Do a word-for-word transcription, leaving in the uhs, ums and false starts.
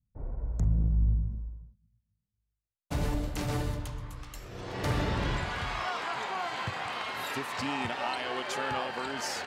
fifteen Iowa turnovers.